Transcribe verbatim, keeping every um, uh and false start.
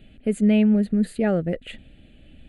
His name was Musyalovich.